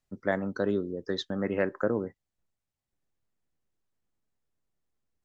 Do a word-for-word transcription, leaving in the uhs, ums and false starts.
Planning करी हुई है, तो इसमें मेरी हेल्प करोगे?